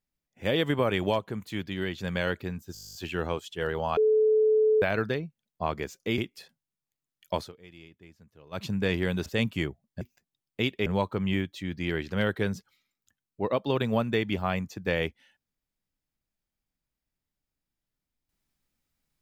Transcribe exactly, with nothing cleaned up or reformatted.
Hey, everybody. Welcome to the Eurasian Americans. This is your host, Jerry Watt. Saturday, August eighth. Also, eighty-eight days until Election Day here in this. Thank you. eight and welcome you to the Eurasian Americans. We're uploading one day behind today.